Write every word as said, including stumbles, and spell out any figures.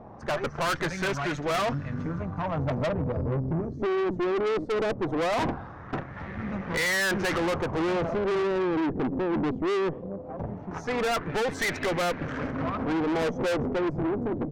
It's got the park assist as well. And choosing colors that go together. Can you see this radio set up as well? And take a look at the rear seat area, and you can fold this rear seat up. Both seats go up. Even more storage space.